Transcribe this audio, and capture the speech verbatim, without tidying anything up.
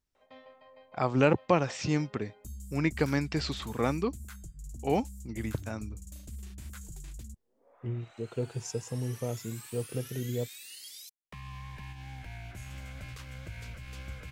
¿Hablar para siempre únicamente susurrando o gritando? Mm, Yo creo que esta está muy fácil. Yo preferiría